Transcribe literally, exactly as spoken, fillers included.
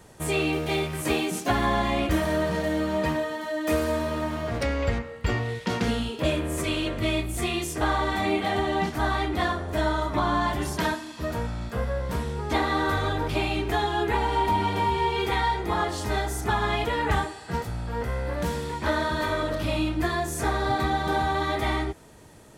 Itsy bitsy spider, the itsy bitsy spider climbed up the water spout. Down came the rain and washed the spider out. Out came the sun and